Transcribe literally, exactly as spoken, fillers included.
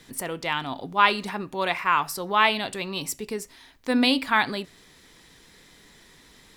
settled down, or why you haven't bought a house, or why you're not doing this. Because for me currently,